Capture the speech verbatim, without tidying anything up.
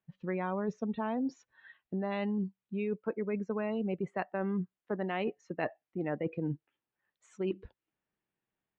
three hours sometimes. And then you put your wigs away, maybe set them for the night so that, you know, they can sleep